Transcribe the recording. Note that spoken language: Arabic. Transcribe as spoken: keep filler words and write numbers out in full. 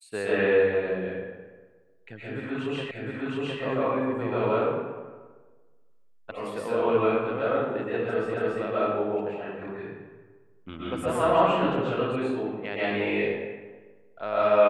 بس آه، آه، كان في بيت كوشي كان في بيت كوشي كات قوي فيه بوابة. بس في اول اللايف تمام، تبتدي تعمل سيتنجز بقى جوه ومش عارف ايه وكده. مم. بس انا ما اعرفش انها تبقى شغاله فويس اوفر يعني.